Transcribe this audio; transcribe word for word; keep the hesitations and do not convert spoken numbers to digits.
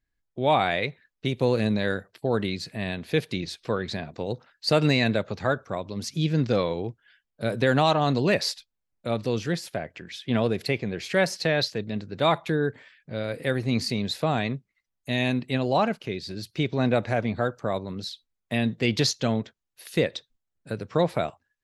why people in their forties and fifties, for example, suddenly end up with heart problems, even though uh, they're not on the list of those risk factors. You know, they've taken their stress test, they've been to the doctor, uh, everything seems fine. And in a lot of cases, people end up having heart problems and they just don't fit uh, the profile.